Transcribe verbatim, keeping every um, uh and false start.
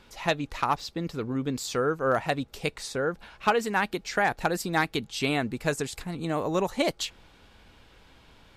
heavy topspin to the Rubin serve or a heavy kick serve, how does it not get trapped? How does he not get jammed? Because there's kind of, you know, a little hitch.